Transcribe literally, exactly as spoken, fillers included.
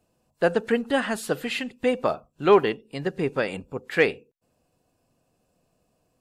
that the printer has sufficient paper loaded in the paper input tray.